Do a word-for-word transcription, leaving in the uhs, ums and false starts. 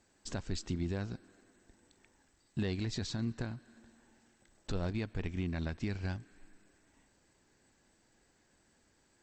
esta festividad, la Iglesia Santa todavía peregrina en la tierra